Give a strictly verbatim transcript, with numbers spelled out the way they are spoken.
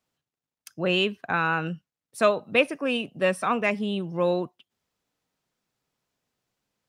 Wave. Um, so basically, the song that he wrote